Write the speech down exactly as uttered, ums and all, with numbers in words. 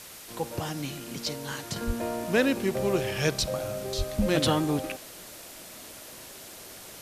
Many people hate my heart. Many.